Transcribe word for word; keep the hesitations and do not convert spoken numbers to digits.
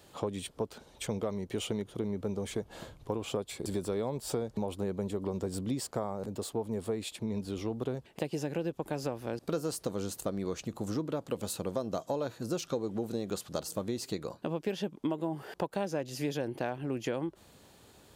chodzić pod ciągami pieszymi, którymi będą się poruszać zwiedzający. Można je będzie oglądać z bliska, dosłownie wejść między żubry. Takie zagrody pokazowe. Prezes Towarzystwa Miłośników Żubra, profesor Wanda Olech ze Szkoły Głównej Gospodarstwa Wiejskiego. No po pierwsze mogą pokazać zwierzęta ludziom.